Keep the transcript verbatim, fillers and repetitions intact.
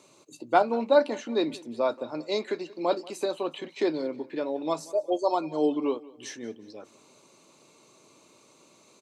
İşte ben de onu derken şunu demiştim zaten. Hani en kötü ihtimal iki sene sonra Türkiye'ye dönerim bu plan olmazsa. O zaman ne oluru düşünüyordum zaten.